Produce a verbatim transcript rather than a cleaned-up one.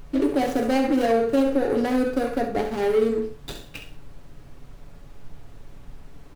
Ni kwa sababu ya upepo unaotoka baharini.